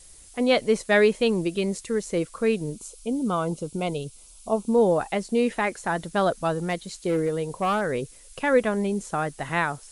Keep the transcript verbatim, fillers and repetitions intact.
And yet this very thing begins to receive credence, in the minds of many, of more, as new facts are developed by the magisterial inquiry, carried on inside the House.